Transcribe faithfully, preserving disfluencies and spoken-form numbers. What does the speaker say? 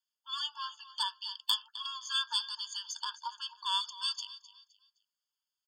Polymorphic tagging and closure mechanisms are often called routing.